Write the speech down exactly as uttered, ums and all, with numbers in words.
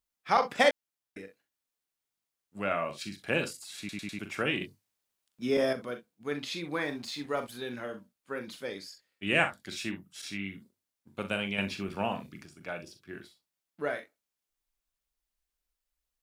How petty is it? Well, she's pissed. She, she, she betrayed. Yeah, but when she wins, she rubs it in her friend's face. Yeah, because she, she... But then again, she was wrong because the guy disappears. Right.